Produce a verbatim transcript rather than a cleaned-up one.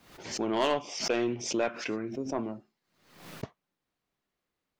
When all of Spain slept during the summer.